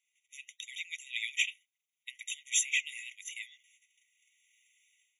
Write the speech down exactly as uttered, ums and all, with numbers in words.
starting with Alyosha and the conversation I had with him.